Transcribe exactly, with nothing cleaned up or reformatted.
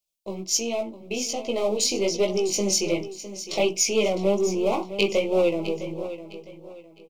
Ontzian, bi zati nagusi desberdintzen ziren, jaitsiera modulua eta igoera modulua.